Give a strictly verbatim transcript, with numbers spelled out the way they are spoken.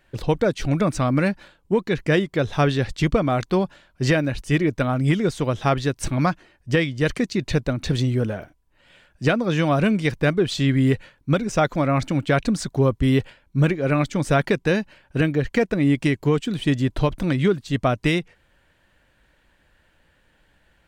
Hopta Chongzheng Tsangmar, Worker Gaika Labja Jipa Marto, Janar Zirig Tang Ilga Labja Tsangma, Jay Yarkachi Chetang Chibjin Yola. Janag Jung Arangir Tambib Shibi, Merg Sakon Ranchung Chatum Skopi, Merg Ranchung Sakata, Ranger Katang Yiki Kochul Fiji Toptang Yul Chipate,